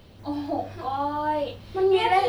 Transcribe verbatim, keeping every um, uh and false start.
โอ้โหก้อยมันมีเล่น